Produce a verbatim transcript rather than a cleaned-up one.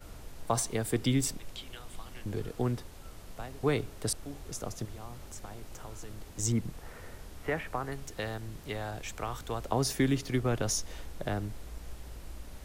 was er für Deals mit China verhandeln würde. Und, by the way, das Buch ist aus dem Jahr zweitausendsieben. Sehr spannend. Ähm, er sprach dort ausführlich darüber, dass ähm,